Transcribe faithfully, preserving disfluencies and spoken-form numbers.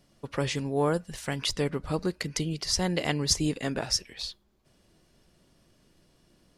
During the Franco-Prussian War, the French Third Republic continued to send and receive ambassadors.